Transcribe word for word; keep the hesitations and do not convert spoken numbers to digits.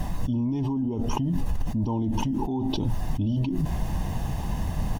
Il n'évolua plus dans les plus hautes ligues.